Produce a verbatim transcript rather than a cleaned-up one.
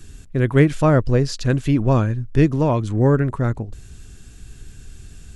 In a great fireplace ten feet wide, big logs roared and crackled.